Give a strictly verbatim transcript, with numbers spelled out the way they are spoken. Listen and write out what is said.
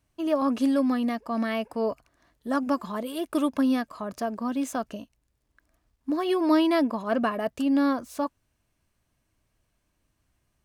मैले अघिल्लो महिना कमाएको लगभग हरेक रुपैयाँ खर्च गरिसकेँ। म यो महिना घर भाडा तिर्न सक्